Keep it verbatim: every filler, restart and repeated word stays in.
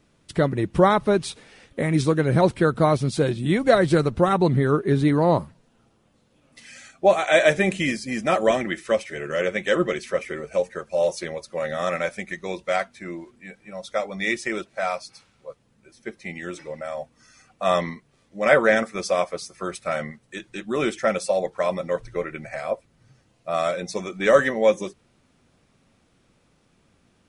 company profits, and he's looking at healthcare costs and says, you guys are the problem here. Is he wrong? Well, I, I think he's he's not wrong to be frustrated, right? I think everybody's frustrated with healthcare policy and what's going on, and I think it goes back to, you know, Scott, when the A C A was passed, what, it's fifteen years ago now, um, when I ran for this office the first time, it, it really was trying to solve a problem that North Dakota didn't have. Uh, and so the, the argument was, let's